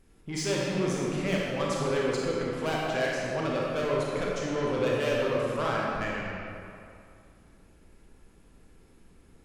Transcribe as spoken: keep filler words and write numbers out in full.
He said he was in camp once where they was cooking flapjacks and one of the fellows cut you over the head with a frying pan.